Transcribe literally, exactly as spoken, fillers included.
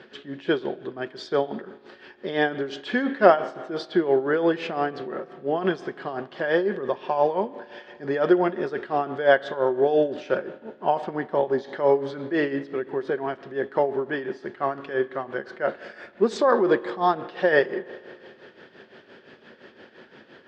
rescue chisel to make a cylinder. And there's two cuts that this tool really shines with. One is the concave, or the hollow, and the other one is a convex, or a roll shape. Often we call these coves and beads, but of course they don't have to be a cove or bead. It's the concave, convex cut. Let's start with a concave.